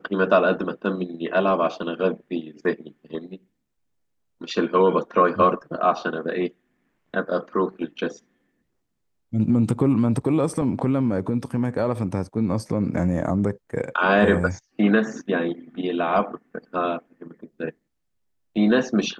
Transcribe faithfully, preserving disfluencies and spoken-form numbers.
تقييمات على قد ما اهتم اني العب عشان اغذي ذهني، فاهمني؟ مش اللي هو بتراي هارد بقى عشان ابقى ايه، ابقى برو في الجيس. ما ما انت كل ما انت كل اصلا كل ما يكون تقييمك اعلى فانت هتكون اصلا يعني عندك عارف، آه بس في ناس يعني بيلعبوا، ها، فاهمك ازاي؟ في ناس مش